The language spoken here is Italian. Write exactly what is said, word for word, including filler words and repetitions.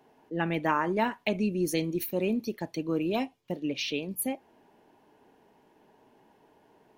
La medaglia è divisa in differenti categorie per le scienze